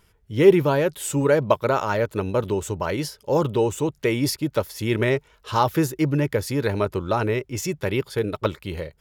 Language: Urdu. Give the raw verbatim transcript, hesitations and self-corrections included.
یہ روایت سورۃ بقرہ آیت نمبر دو سو بائیس اور دو سو تئیس کی تفسیر میں حافظ ابن کثیرؒ نے اسی طریق سے نقل کی ہے۔